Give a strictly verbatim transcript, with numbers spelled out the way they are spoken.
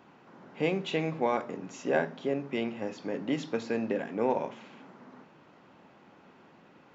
Heng Cheng Hwa and Seah Kian Peng has Met This Person that I know of